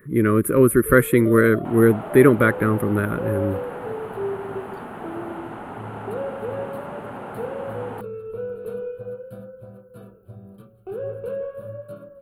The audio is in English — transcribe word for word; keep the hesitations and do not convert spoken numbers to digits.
you know, it's always refreshing where where they don't back down from that. And